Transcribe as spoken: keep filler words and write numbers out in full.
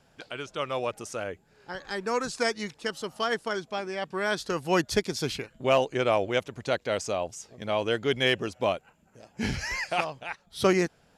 I just don't know what to say. I, I noticed that you kept some firefighters by the apparatus to avoid tickets this year. Well, you know, we have to protect ourselves. You know, they're good neighbors, but. Yeah. so, so you